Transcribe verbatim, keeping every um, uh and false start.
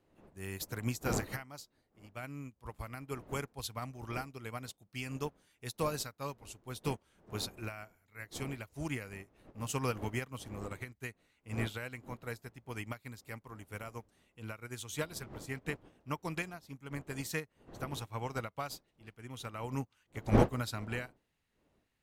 de extremistas de Hamas y van profanando el cuerpo, se van burlando, le van escupiendo. Esto ha desatado, por supuesto, pues la reacción y la furia de no solo del gobierno, sino de la gente en Israel en contra de este tipo de imágenes que han proliferado en las redes sociales. El presidente no condena, simplemente dice: estamos a favor de la paz y le pedimos a la ONU que convoque una asamblea